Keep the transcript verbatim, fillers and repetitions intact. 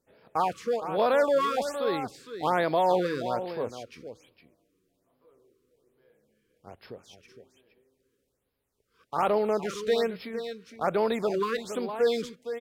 I trust, whatever I see, I am all in. I trust you. I trust you. I don't understand you. I don't even like some things,